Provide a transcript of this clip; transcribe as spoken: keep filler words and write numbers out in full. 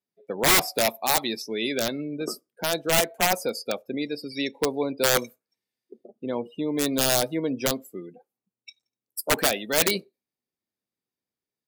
the raw stuff, obviously, then this kind of dry processed stuff. To me, this is the equivalent of, you know, human uh, human junk food. Okay, you ready?